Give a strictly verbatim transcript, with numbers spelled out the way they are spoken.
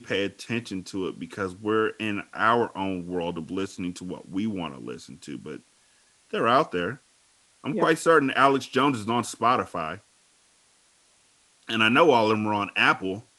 pay attention to it because we're in our own world of listening to what we want to listen to, but they're out there. I'm yeah. quite certain Alex Jones is on Spotify. And I know all of them are on Apple.